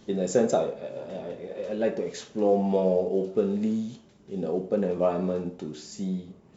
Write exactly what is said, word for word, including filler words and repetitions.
in that sense I I I like to explore more openly in a open environment to see